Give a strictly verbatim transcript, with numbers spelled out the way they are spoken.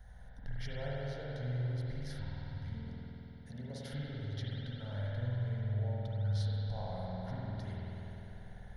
The picture I present to you is peaceful and human, and you must feel that you can deny it only in the wantonness of power and cruelty.